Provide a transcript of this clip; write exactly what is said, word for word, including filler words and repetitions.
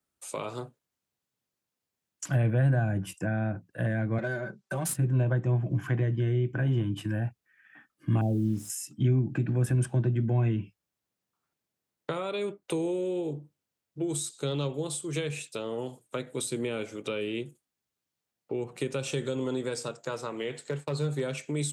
Farra. É verdade, tá? É, agora, tão cedo, né? Vai ter um, um feriadinho aí pra gente, né? Mas, e o que que você nos conta de bom aí? Cara, eu tô buscando alguma sugestão. Vai que você me ajuda aí. Porque tá chegando meu aniversário de casamento. Quero fazer uma viagem com minha